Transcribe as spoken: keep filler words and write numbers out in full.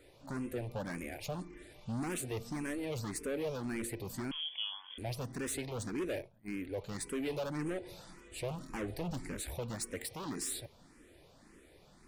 contemporánea. Son más de cien años de historia de una institución, más de tres siglos de vida, y lo que estoy viendo ahora mismo son auténticas joyas textiles.